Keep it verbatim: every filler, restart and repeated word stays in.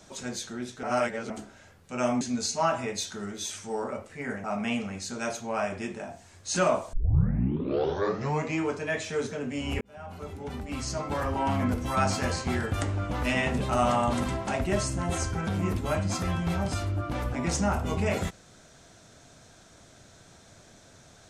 head screws, but I'm using the slot head screws for appearance uh, mainly, so that's why I did that. So, no idea what the next show is going to be about, but we'll be somewhere along in the process here. And um, I guess that's going to be it. Do I have to say anything else? I guess not. Okay.